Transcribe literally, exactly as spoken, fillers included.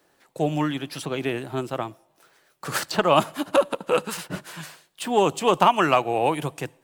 고물 이래 주워가 이래 하는 사람, 그것처럼 주워 주워 담으려고 이렇게